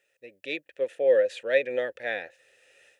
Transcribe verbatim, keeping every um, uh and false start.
They gaped before us right in our path.